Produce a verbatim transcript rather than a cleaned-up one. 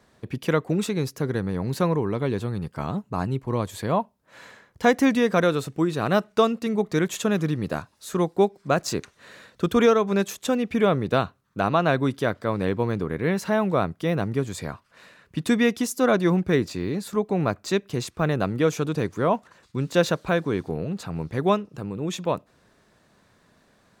비키라 공식 인스타그램에 영상으로 올라갈 예정이니까 많이 보러 와주세요. 타이틀 뒤에 가려져서 보이지 않았던 띵곡들을 추천해드립니다. 수록곡 맛집. 도토리 여러분의 추천이 필요합니다. 나만 알고 있기 아까운 앨범의 노래를 사연과 함께 남겨주세요. 비투비의 키스더라디오 홈페이지 수록곡 맛집 게시판에 남겨주셔도 되고요. 문자샵 팔구일공, 장문 백 원, 단문 오십 원.